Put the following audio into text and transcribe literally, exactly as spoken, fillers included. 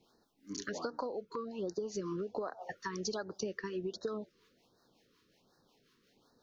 avuga ko ubwo yageze mu rugo atangira guteka ibiryo